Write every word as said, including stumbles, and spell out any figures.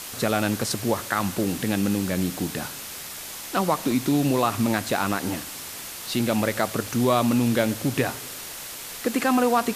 Jalanan ke sebuah kampung dengan menunggangi kuda. Nah, waktu itu Mullah mengajak anaknya, sehingga mereka berdua menunggang kuda. Ketika melewati